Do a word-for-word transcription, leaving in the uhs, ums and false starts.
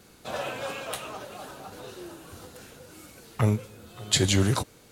من چجوری